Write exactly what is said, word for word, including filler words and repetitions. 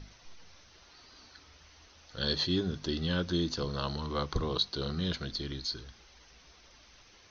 афина ты не ответил на мой вопрос ты умеешь материться